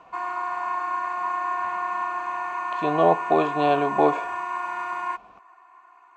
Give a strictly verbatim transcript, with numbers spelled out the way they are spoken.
кино поздняя любовь